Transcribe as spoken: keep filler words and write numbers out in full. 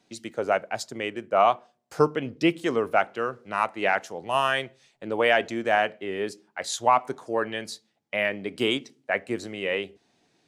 because I've estimated the perpendicular vector, not the actual line. And the way I do that is I swap the coordinates and negate. That gives me a